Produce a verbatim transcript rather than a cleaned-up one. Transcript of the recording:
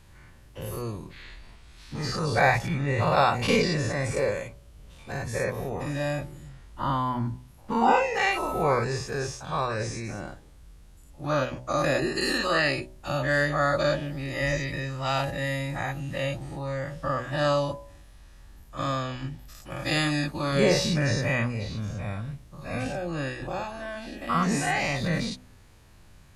Ừ. So back in the uh, kitchen and good. That's it. And then, um, one thing for this this holiday season. Well, okay, this is like a very hard question to be answered. There's a lot of things I can thank for, for health, um, my family, of course. Yes, she mentioned family. Yes, she mentioned family. I'm saying, man.